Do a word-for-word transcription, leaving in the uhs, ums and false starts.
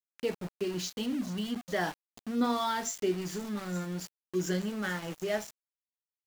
Porque eles têm vida. Nós, seres humanos, os animais e as